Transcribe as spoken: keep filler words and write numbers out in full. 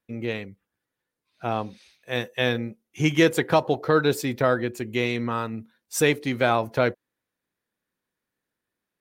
game. Um, and, and he gets a couple courtesy targets a game on safety valve type